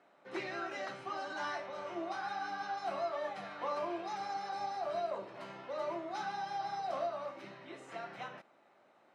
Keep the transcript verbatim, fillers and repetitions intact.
Beautiful life, whoa, whoa, whoa, whoa, whoa, whoa. Yes, I can.